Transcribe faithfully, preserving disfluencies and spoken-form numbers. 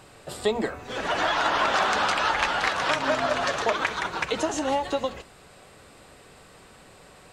a finger. Well, it doesn't have to look